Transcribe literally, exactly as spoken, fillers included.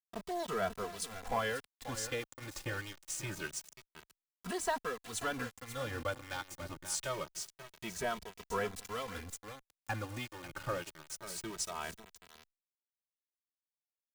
a bolder effort was required to escape from the tyranny of the Caesars. This effort was rendered familiar by the maxims of the Stoics, the example of the bravest Romans, and the legal encouragements of suicide.